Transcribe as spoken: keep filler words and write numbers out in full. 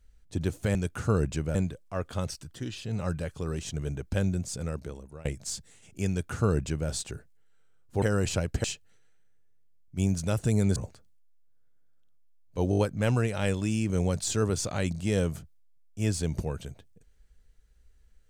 to defend the courage of and our Constitution, our Declaration of Independence, and our Bill of Rights in the courage of Esther. For perish I perish means nothing in this world. But what memory I leave and what service I give is important.